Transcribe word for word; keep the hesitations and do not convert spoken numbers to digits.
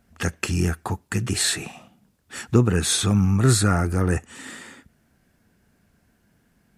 Taký ako kedysi. Dobre, som mrzák, ale